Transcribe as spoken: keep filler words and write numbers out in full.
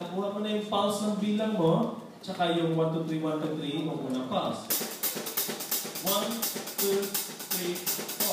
Kuha mo na yung pulse ng bilang mo, tsaka yung one, two, three, one, two, three, yung unang pulse. one, two, three, four.